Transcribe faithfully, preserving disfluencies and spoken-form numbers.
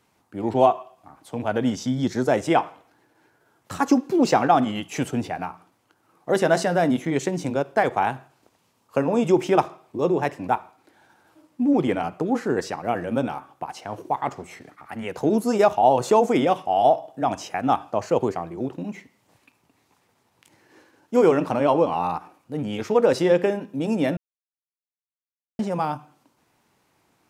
比如说啊，存款的利息一直在降，他就不想让你去存钱呐。而且呢，现在你去申请个贷款，很容易就批了，额度还挺大。目的呢，都是想让人们呢把钱花出去啊，你投资也好，消费也好，让钱呢到社会上流通去。又有人可能要问啊，那你说这些跟明年关系吗？